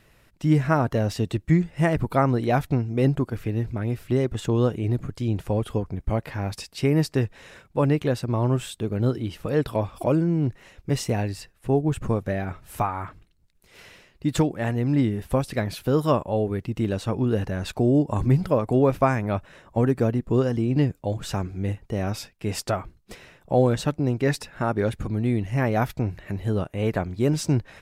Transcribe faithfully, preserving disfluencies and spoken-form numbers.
De har deres debut her i programmet i aften, men du kan finde mange flere episoder inde på din foretrukne podcast tjeneste, hvor Niklas og Magnus dykker ned i forældrerollen med særligt fokus på at være far. De to er nemlig førstegangsfædre, og de deler sig ud af deres gode og mindre gode erfaringer, og det gør de både alene og sammen med deres gæster. Og sådan en gæst har vi også på menuen her i aften. Han hedder Adam Jensen,